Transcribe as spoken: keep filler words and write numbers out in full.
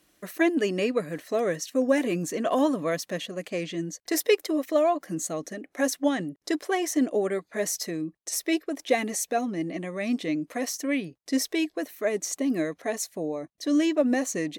a friendly neighborhood florist for weddings and all of our special occasions. To speak to a floral consultant, press one. To place an order, press two. To speak with Janice Spellman in arranging, press three. To speak with Fred Stinger, press four. To leave a message